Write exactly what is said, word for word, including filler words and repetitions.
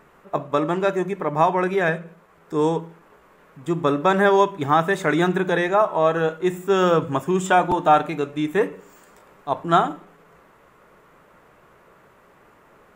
अब बलबन का क्योंकि प्रभाव बढ़ गया है तो जो बलबन है वो यहाँ से षड्यंत्र करेगा और इस मसूद शाह को उतार के गद्दी से अपना